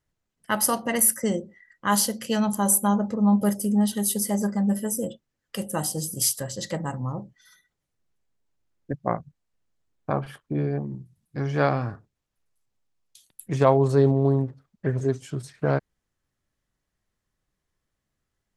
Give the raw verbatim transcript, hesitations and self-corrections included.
Há pessoal que parece que acha que eu não faço nada por não partilho nas redes sociais o que ando a fazer. O que é que tu achas disto? Tu achas que é normal? Epá, sabes que eu já, já usei muito as redes sociais